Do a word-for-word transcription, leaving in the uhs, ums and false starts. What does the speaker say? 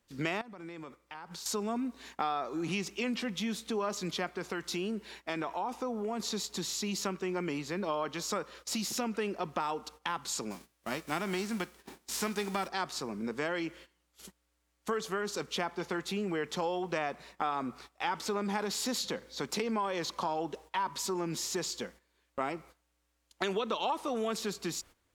man by the name of Absalom. Uh, he's introduced to us in chapter thirteen, and the author wants us to see something amazing, or just uh, see something about Absalom, right? Not amazing, but something about Absalom. In the very f- first verse of chapter thirteen, we're told that um, Absalom had a sister. So Tamar is called Absalom's sister, right? And what the author wants us to see